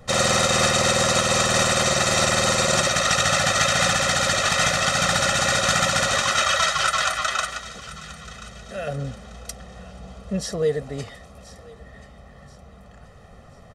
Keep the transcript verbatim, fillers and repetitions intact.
Um, insulated the